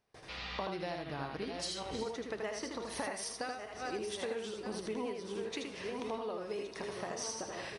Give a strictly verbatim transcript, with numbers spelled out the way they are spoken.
Olivera Gavrić. Uoči pedesetog festa, i što je još ozbiljnije zvuči, pola veka festa.